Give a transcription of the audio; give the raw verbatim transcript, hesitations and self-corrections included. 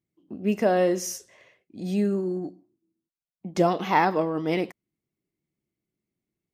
because you don't have a romantic